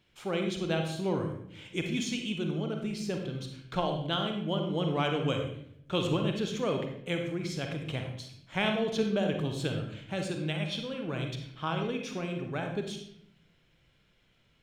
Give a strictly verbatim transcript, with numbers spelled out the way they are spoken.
Phrase without slurring. If you see even one of these symptoms, call nine one one right away, because when it's a stroke, every second counts. Hamilton Medical Center has a nationally ranked, highly trained rapid